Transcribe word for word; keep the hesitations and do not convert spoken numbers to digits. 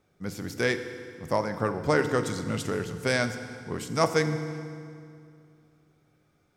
Mississippi State, with all the incredible players, coaches, administrators, and fans, we wish nothing